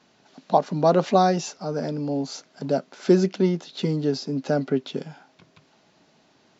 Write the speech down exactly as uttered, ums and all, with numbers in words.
Apart from butterflies, other animals adapt physically to changes in temperature.